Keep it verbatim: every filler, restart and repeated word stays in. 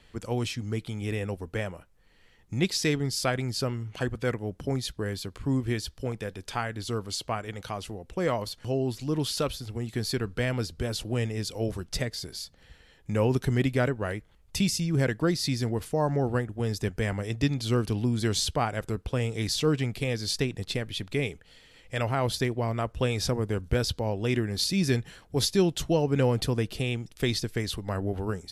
with O S U making it in over Bama. Nick Saban citing some hypothetical point spreads to prove his point that the Tide deserve a spot in the college football playoffs holds little substance when you consider Bama's best win is over Texas. No, the committee got it right. T C U had a great season with far more ranked wins than Bama and didn't deserve to lose their spot after playing a surging Kansas State in the championship game. And Ohio State, while not playing some of their best ball later in the season, was still twelve and oh until they came face-to-face with my Wolverines.